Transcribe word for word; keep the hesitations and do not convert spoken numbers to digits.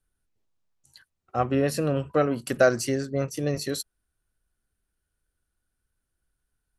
Ah, vives en un pueblo y qué tal si es bien silencioso.